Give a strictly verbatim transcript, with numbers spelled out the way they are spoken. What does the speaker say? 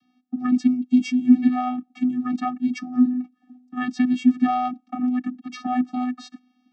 renting each unit out? Can you rent out each room? Right, say that you've got, I don't know, like a, a triplex,